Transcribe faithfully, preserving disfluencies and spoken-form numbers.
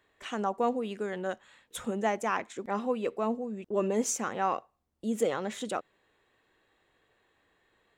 看到关乎一个人的存在价值，然后也关乎于我们想要以怎样的视角。